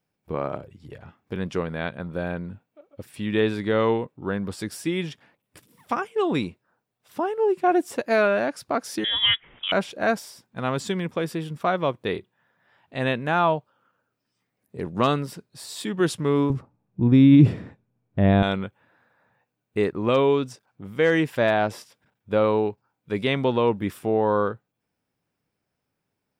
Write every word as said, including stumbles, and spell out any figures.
But yeah, been enjoying that. And then a few days ago, Rainbow Six Siege finally, finally got its uh, Xbox Series S, and I'm assuming PlayStation five update. And it now, it runs super smoothly, and it loads very fast, though the game will load before